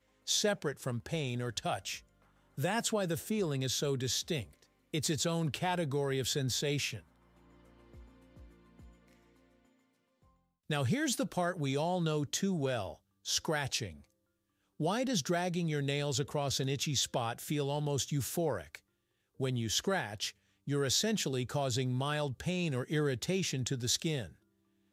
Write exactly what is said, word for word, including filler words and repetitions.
separate from pain or touch. That's why the feeling is so distinct. It's its own category of sensation. Now here's the part we all know too well: scratching. Why does dragging your nails across an itchy spot feel almost euphoric? When you scratch, you're essentially causing mild pain or irritation to the skin.